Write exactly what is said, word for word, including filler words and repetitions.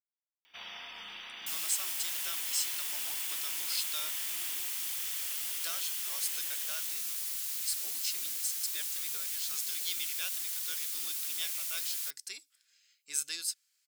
Но на самом деле, да, мне сильно помог, потому что даже просто когда ты, ну, не с коучами, не с экспертами говоришь, а с другими ребятами, которые думают примерно так же, как ты, и задаются